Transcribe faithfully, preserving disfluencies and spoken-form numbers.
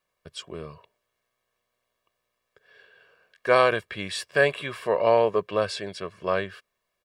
its will. God of peace, thank you for all the blessings of life